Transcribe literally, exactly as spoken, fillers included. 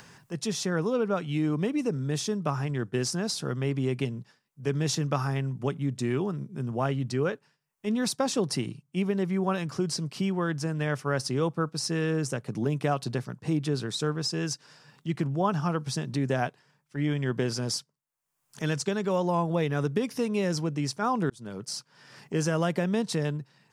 that just share a little bit about you, maybe the mission behind your business, or maybe, again, the mission behind what you do and, and why you do it, and your specialty. Even if you want to include some keywords in there for S E O purposes that could link out to different pages or services, you could one hundred percent do that for you and your business. And it's going to go a long way. Now, the big thing is with these founders notes is that, like I mentioned,